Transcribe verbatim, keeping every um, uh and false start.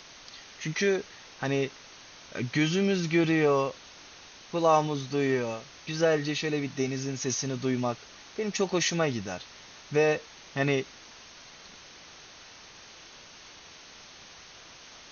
Çünkü hani gözümüz görüyor, kulağımız duyuyor. Güzelce şöyle bir denizin sesini duymak benim çok hoşuma gider. Ve hani